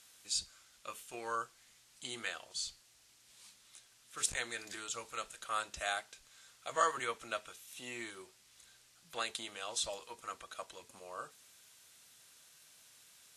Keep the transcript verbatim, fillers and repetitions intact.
of four emails. First thing I'm going to do is open up the contact. I've already opened up a few blank emails, so I'll open up a couple of more.